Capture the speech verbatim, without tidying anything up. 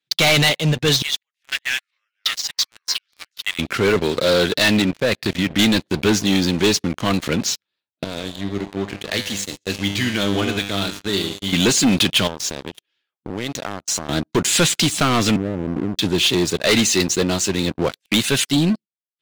gain that in the business portfolio in just six months. Incredible. Uh, and in fact, if you'd been at the BizNews Investment Conference, uh, you would have bought it to eighty cents. As we do know, one of the guys there, he listened to Charles Savage, went outside, put fifty thousand rand into the shares at eighty cents. They're now sitting at what, three fifteen?